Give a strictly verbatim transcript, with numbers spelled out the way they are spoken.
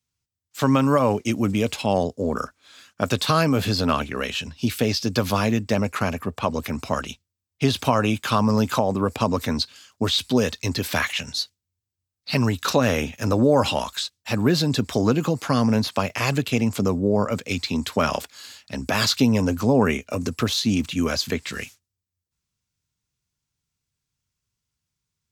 For Monroe, it would be a tall order. At the time of his inauguration, he faced a divided Democratic-Republican Party. His party, commonly called the Republicans, were split into factions. Henry Clay and the War Hawks had risen to political prominence by advocating for the War of eighteen twelve and basking in the glory of the perceived U S victory.